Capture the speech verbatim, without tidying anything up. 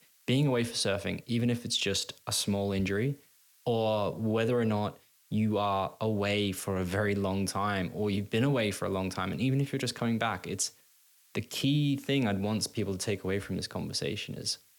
being away for surfing, even if it's just a small injury, or whether or not you are away for a very long time, or you've been away for a long time, and even if you're just coming back, it's the key thing I'd want people to take away from this conversation is